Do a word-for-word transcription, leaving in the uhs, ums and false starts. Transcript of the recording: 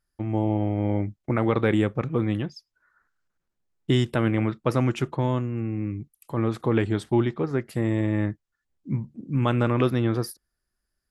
como una guardería para los niños. Y también digamos, pasa mucho con, con los colegios públicos de que m- mandan a los niños